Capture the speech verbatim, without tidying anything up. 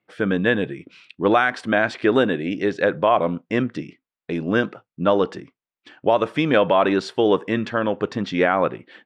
femininity. Relaxed masculinity is at bottom empty, a limp nullity, while the female body is full of internal potentiality,